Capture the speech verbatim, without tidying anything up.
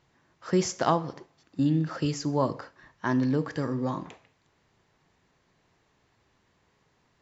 He stopped in his work and looked around.